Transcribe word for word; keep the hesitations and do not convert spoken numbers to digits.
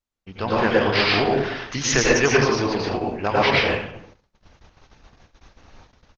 d'Enfer Rochereau, dix-sept zéro zéro zéro La Rochelle.